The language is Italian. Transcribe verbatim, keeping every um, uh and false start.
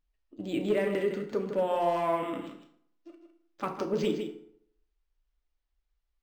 di, di rendere tutto un po' fatto così.